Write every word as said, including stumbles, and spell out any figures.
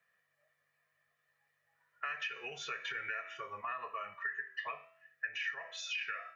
Archer also turned out for the Marylebone Cricket Club and Shropshire.